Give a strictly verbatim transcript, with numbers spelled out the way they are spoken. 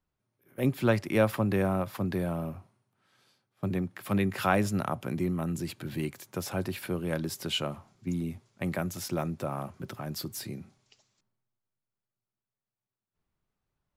hängt vielleicht eher von der, von der, von dem, von den Kreisen ab, in denen man sich bewegt. Das halte ich für realistischer, wie ein ganzes Land da mit reinzuziehen.